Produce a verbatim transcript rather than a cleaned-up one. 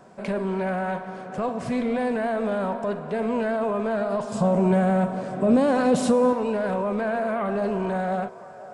فاغفر لنا ما قدمنا وما أخرنا وما أسررنا وما أعلنا